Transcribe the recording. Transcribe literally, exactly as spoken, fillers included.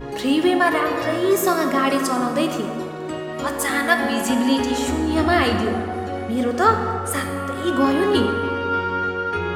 फ्रिवेमा राम्रैसँग गाडी चलाउँदै थिएँ। अचानक भिजिबिलिटी शून्यमा आइदियो। मेरो त सातै गयो नि।